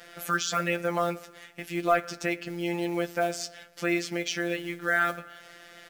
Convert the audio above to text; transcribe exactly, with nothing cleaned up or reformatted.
the first Sunday of the month. If you'd like to take communion with us, please make sure that you grab